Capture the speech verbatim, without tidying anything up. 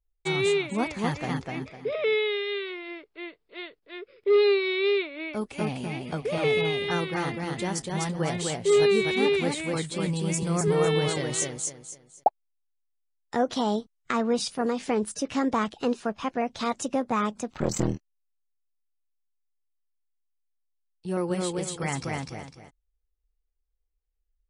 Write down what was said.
What happened? Okay, okay, I'll grant you just one wish, but you can't wish for genies nor more wishes. Okay, I wish for my friends to come back and for Pepper Cat to go back to prison. Your wish, Your wish is granted. granted.